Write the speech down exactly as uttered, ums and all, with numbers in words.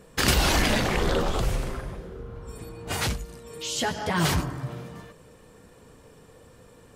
Shut down.